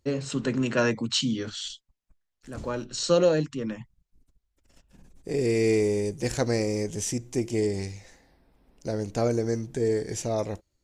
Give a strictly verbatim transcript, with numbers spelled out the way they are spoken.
Es su técnica de cuchillos, la cual solo él tiene. Eh, déjame decirte que lamentablemente esa respuesta